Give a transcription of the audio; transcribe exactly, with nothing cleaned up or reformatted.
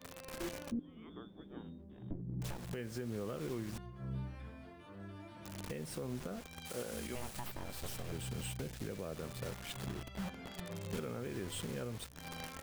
benzemiyorlar o yüzden. En sonunda e, yumurta sarısı sarıyorsun, üstüne file badem serpiştiriyorsun. Fırına veriyorsun, yarım saat